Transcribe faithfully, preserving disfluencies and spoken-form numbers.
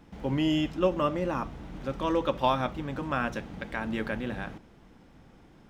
ผมมีโรคนอนไม่หลับแล้วก็โรคกระเพาะครับที่มันก็มาจากอาการเดียวกันนี่แหละฮะ